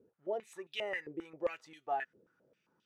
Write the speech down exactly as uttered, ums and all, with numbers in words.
Once again being brought to you by